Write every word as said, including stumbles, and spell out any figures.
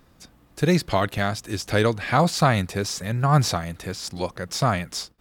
Today's podcast is titled How Scientists and Non-Scientists Look at Science.